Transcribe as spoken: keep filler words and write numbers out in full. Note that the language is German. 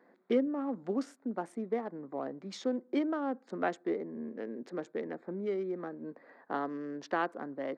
immer wussten, was sie werden wollen, die schon immer zum Beispiel in in zum Beispiel in der Familie jemanden, ähm, Staatsanwältin